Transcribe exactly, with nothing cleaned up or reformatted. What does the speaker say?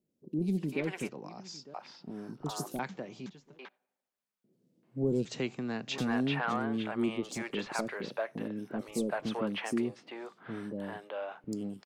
Even if he does take a loss, um, just the fact that he would have taken that challenge, that challenge I mean, you would just have to respect it. it. I mean, that's what champions do. And, uh, and uh,